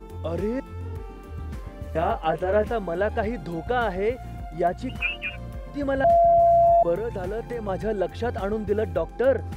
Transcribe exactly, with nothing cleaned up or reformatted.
अरे, त्या आजाराचा मला काही धोका आहे याची ती मला बरं झालं ते माझ्या लक्षात आणून दिलं डॉक्टर.